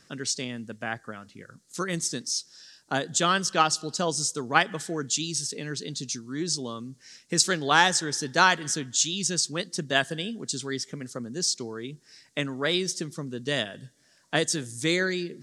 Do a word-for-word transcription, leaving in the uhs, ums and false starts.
understand the background here. For instance, uh, John's gospel tells us that right before Jesus enters into Jerusalem, his friend Lazarus had died, and so Jesus went to Bethany, which is where he's coming from in this story, and raised him from the dead. Uh, it's a very,